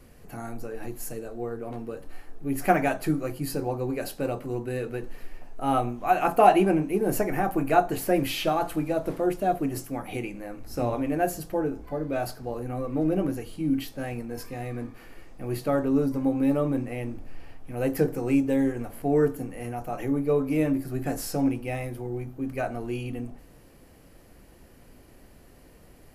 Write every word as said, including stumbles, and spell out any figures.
times. I hate to say that word on them, but we just kind of got too, like you said a while ago, we got sped up a little bit. But um, I, I thought even even in the second half, we got the same shots we got the first half. We just weren't hitting them. So I mean, and that's just part of part of basketball. You know, the momentum is a huge thing in this game, and, and we started to lose the momentum, and, and you know they took the lead there in the fourth, and, and I thought, here we go again, because we've had so many games where we we've gotten the lead and.